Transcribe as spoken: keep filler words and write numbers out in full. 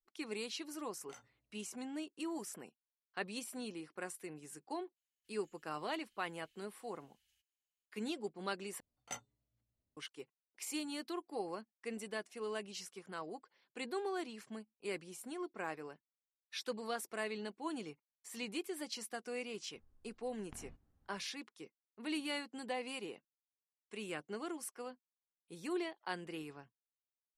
ошибки в речи взрослых, письменной и устной, объяснили их простым языком и упаковали в понятную форму. Книгу помогли девушки. Ксения Туркова, кандидат филологических наук, придумала рифмы и объяснила правила. Чтобы вас правильно поняли, следите за чистотой речи и помните, ошибки влияют на доверие. Приятного русского. Юля Андреева.